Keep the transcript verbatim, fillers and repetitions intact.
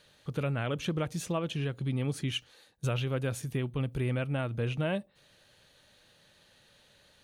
teda najlepšie v Bratislave, čiže akoby nemusíš zažívať asi tie úplne priemerné a bežné.